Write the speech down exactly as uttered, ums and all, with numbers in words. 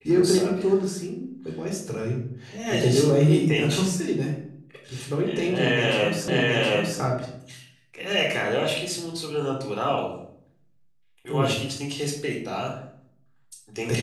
E o trem sabe? todo assim, foi mó estranho. É, a gente Entendeu? não Aí eu não entende. sei, né? A gente não entende ainda, a gente não, É, sa- a gente não é, sabe. é, cara, eu acho que esse mundo sobrenatural, eu acho que a Hum. gente tem que respeitar, tem